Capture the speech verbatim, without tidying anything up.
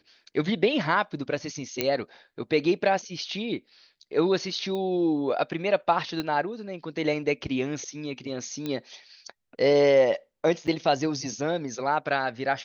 Eu vi bem rápido, pra ser sincero. Eu peguei pra assistir. Eu assisti o- a primeira parte do Naruto, né? Enquanto ele ainda é criancinha, criancinha. é, antes dele fazer os exames lá pra virar